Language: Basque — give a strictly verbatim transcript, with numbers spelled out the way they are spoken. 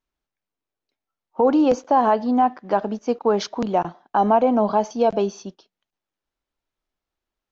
Hori ez da haginak garbitzeko eskuila, amaren orrazia baizik.